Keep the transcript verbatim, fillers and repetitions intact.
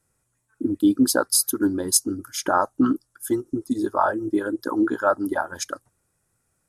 Im Gegensatz zu den meisten Staaten finden diese Wahlen während der ungeraden Jahre statt.